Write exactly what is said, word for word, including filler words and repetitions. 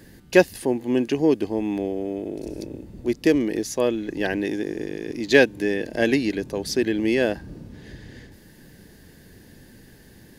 كثفهم من جهودهم ويتم إيصال يعني إيجاد آلية لتوصيل المياه